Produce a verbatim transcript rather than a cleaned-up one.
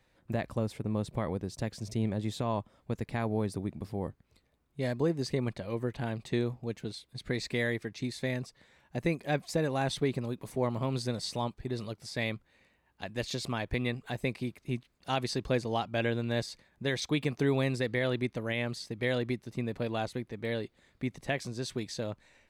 that close for the most part with this Texans team, as you saw with the Cowboys the week before. Yeah, I believe this game went to overtime too, which was is pretty scary for Chiefs fans. I think I've said it last week and the week before, Mahomes is in a slump. He doesn't look the same. Uh, that's just my opinion. I think he he obviously plays a lot better than this. They're squeaking through wins. They barely beat the Rams. They barely beat the team they played last week. They barely beat the Texans this week. So